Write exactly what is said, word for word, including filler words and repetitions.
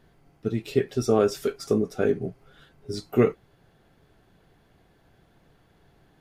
but he kept his eyes fixed on the table, his grip